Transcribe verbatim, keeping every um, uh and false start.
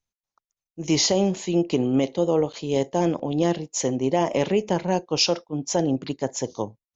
Design thinking metodologietan oinarritzen dira herritarrak sorkuntzan inplikatzeko.